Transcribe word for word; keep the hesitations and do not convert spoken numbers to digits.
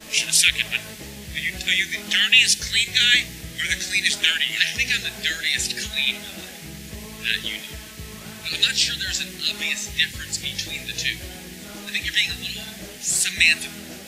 in a second, but will you, are you the dirtiest clean guy or the cleanest dirty? I think I'm the dirtiest clean guy that you know. But I'm not sure there's an obvious difference between the two. I think you're being a little semantical.